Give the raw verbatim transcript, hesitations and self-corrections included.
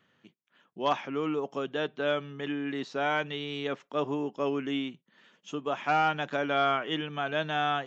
واحلل عقدة من لساني يفقهوا قولي سبحانك لا علم لنا